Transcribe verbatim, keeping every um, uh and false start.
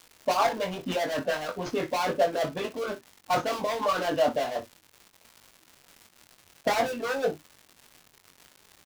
पार नहीं किया जाता है, उसे पार करना बिल्कुल असंभव माना जाता है। सारे लोग